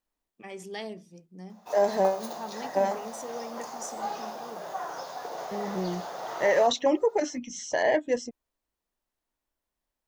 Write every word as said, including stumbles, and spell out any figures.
mais leve, né. Aham. Tá muito É. intensa, eu ainda consigo me controlar. Uhum. É, eu acho que a única coisa assim, que serve, assim